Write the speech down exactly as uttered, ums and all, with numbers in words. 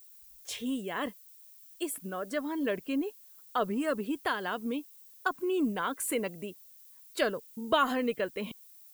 छी यार! इस नौजवान लड़के ने अभी अभी तालाब में अपनी नाक सिनक दी। चलो बाहर निकलते हैं।